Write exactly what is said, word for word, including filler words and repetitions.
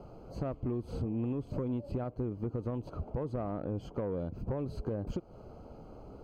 C plus mnóstwo inicjatyw wychodzących poza szkołę w Polskę.